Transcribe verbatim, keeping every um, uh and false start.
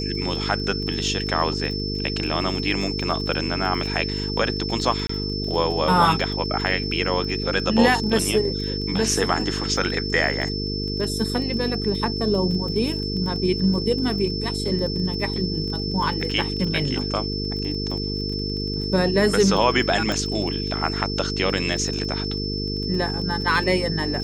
محدد باللي الشركة عاوزاه، لكن لو انا مدير ممكن اقدر ان انا اعمل حاجة وارد تكون صح و- و- اه وانجح وابقى حاجة كبيرة، وأجي- وارد ابوظ لا بس الدنيا، بس بس يبقى عندي فرصة للابداع يعني. بس خلي بالك حتى لو مدير ما بي... المدير ما بينجحش الا بنجاح المجموعة اللي تحت اكيد منه، اكيد طبعا، اكيد طبعا، بس فلازم هو بيبقى المسؤول عن حتى اختيار الناس اللي تحته. لا انا أنا عليا انا لا